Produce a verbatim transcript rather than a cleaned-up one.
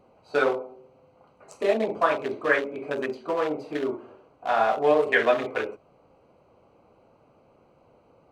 So standing plank is great because it's going to, uh, well, here, let me put it